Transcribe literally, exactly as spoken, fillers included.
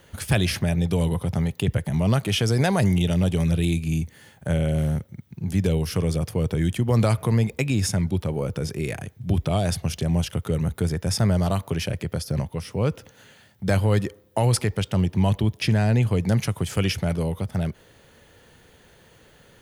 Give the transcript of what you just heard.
felismerni dolgokat, amik képeken vannak, és ez egy nem annyira nagyon régi uh, videósorozat volt a YouTube-on, de akkor még egészen buta volt az á i. Buta, ezt most ilyen macskakörmök közé teszem, mert már akkor is elképesztően okos volt, de hogy ahhoz képest, amit ma tud csinálni, hogy nem csak, hogy felismer dolgokat, hanem